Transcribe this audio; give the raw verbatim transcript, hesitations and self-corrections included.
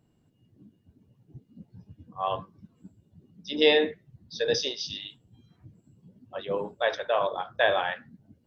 好，今天神的信息啊，由赖传道来带来。